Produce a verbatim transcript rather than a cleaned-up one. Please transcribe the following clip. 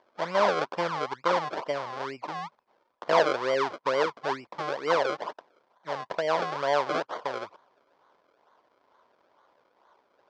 and now we come to the Brimstone region, cattle raised there where you can't rest, and town and all that sort of